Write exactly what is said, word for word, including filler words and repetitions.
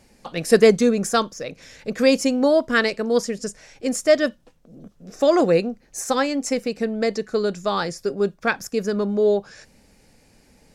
So they're doing something and creating more panic and more seriousness instead of following scientific and medical advice that would perhaps give them a more